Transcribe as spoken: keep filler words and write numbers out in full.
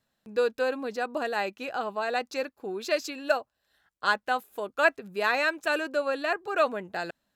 दोतोर म्हज्या भलायकी अहवालाचेर खूश आशिल्लो. आतां फकत व्यायाम चालू दवरल्यार पुरो म्हणटालो.